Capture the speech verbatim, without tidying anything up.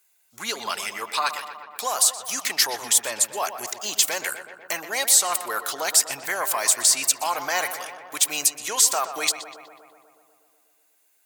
Real money in your pocket. Plus, you control who spends what with each vendor. And Ramp software collects and verifies receipts automatically, which means you'll stop wasting...